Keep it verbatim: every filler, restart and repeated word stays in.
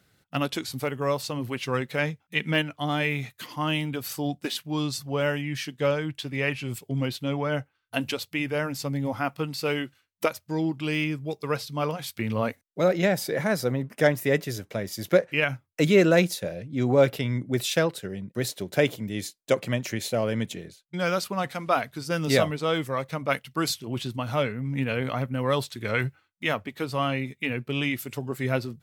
And I took some photographs, some of which are okay. It meant I kind of thought this was where you should go, to the edge of almost nowhere, and just be there and something will happen. So that's broadly what the rest of my life's been like. Well, yes, it has. I mean, going to the edges of places. But yeah. A year later, you were working with Shelter in Bristol, taking these documentary-style images. No, that's when I come back, because then the yeah. summer's over. I come back to Bristol, which is my home. You know, I have nowhere else to go. Yeah, because I, you know, believe photography has a